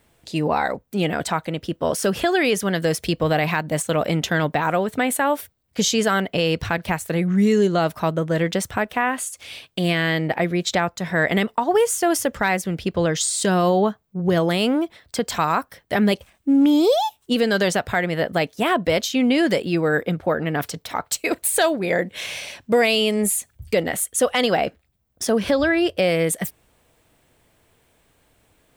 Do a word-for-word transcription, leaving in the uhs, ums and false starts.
you are, you know, talking to people. So Hillary is one of those people that I had this little internal battle with myself, because she's on a podcast that I really love called the Liturgist Podcast. And I reached out to her, and I'm always so surprised when people are so willing to talk. I'm like, me? Even though there's that part of me that like, yeah, bitch, you knew that you were important enough to talk to. It's so weird. Brains, goodness. So anyway, so Hillary is a